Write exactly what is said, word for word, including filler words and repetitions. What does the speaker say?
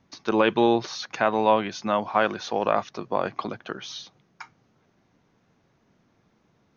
The labels catalog is now highly sought after by collectors.